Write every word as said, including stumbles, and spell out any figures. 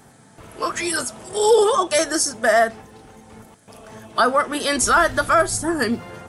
Oh, Jesus. Oh, okay, this is bad. Why weren't we inside the first time?